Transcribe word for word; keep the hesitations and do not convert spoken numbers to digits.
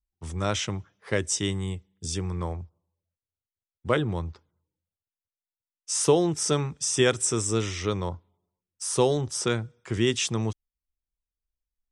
в нашем хотении земном. Бальмонт. Солнцем сердце зажжено, солнце к вечному